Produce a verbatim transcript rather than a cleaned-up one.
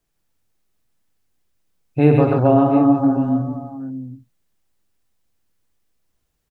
हे भगवान।